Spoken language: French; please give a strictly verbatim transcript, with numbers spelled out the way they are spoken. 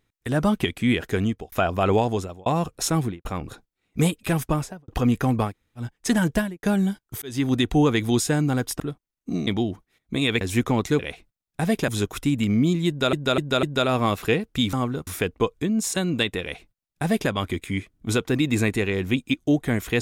La Banque Q est reconnue pour faire valoir vos avoirs sans vous les prendre. Mais quand vous pensez à votre premier compte bancaire, tu sais, dans le temps à l'école, là, vous faisiez vos dépôts avec vos scènes dans la petite là. C'est beau. Mais avec ce vieux compte-là, avec là, vous a coûté des milliers de dollars, de dollars, de dollars, de dollars en frais, puis en là, vous ne faites pas une scène d'intérêt. Avec la Banque Q, vous obtenez des intérêts élevés et aucun frais